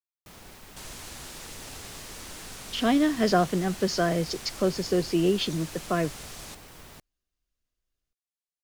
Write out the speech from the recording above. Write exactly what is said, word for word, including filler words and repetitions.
China has often emphasized its close association with the Five